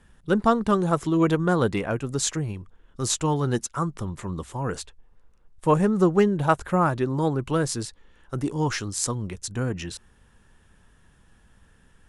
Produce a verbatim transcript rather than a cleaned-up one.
Limpang Tung hath lured a melody out of the stream, and stolen its anthem from the forest. For him the wind hath cried in lonely places, and the ocean sung its dirges.